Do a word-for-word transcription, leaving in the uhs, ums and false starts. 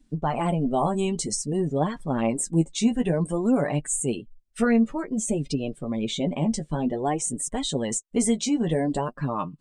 by adding volume to smooth laugh lines with Juvederm Volure X C. For important safety information and to find a licensed specialist, visit Juvederm dot com.